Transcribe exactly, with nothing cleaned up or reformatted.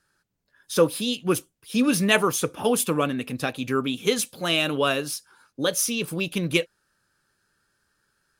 So he was he was never supposed to run in the Kentucky Derby. His plan was, let's see if we can get